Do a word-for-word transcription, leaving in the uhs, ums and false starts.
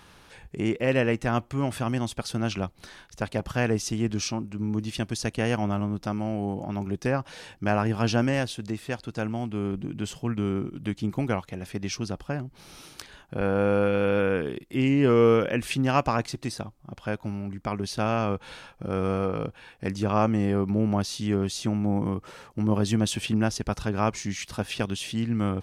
Et elle, elle a été un peu enfermée dans ce personnage-là. C'est-à-dire qu'après, elle a essayé de, ch- de modifier un peu sa carrière en allant notamment au, en Angleterre, mais elle n'arrivera jamais à se défaire totalement de, de, de ce rôle de, de King Kong, alors qu'elle a fait des choses après. Hein. Euh, et euh, elle finira par accepter ça. Après, quand on lui parle de ça, euh, elle dira mais euh, bon, moi si, euh, si on, me, on me résume à ce film-là, c'est pas très grave, je, je suis très fier de ce film.